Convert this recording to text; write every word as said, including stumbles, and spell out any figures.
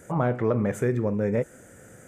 ആയിട്ടുള്ള മെസ്സേജ് വന്നു കഴിഞ്ഞാൽ